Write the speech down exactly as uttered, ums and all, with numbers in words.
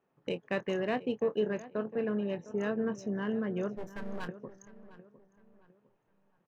Eh, catedrático y rector de la Universidad Nacional Mayor de San Marcos.